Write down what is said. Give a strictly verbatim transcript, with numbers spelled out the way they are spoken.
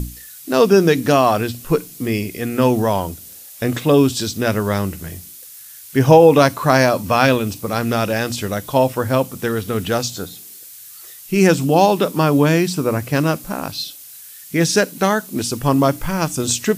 Know then that God has put me in no wrong, and closed his net around me. Behold, I cry out violence, but I am not answered. I call for help, but there is no justice. He has walled up my way so that I cannot pass. He has set darkness upon my path and stripped